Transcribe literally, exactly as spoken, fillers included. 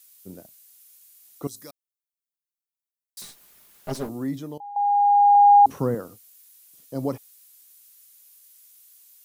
than that. Because God, as a regional prayer, and what